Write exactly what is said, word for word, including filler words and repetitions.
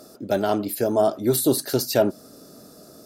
übernahm die Firma Justus Christian